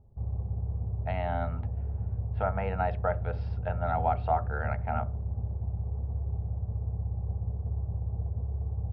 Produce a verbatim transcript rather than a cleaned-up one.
And so I made a nice breakfast, and then I watched soccer, and I kind of